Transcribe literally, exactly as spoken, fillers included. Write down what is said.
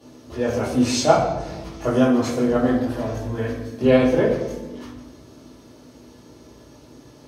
Pietra fissa, caviamo lo sfregamento fra le due pietre.